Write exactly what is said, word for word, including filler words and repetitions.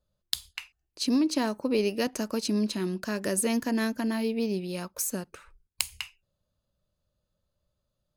Kimu kya kubiri gattako kimu kya mukaaga zenkanankana bibiri bya kusatu.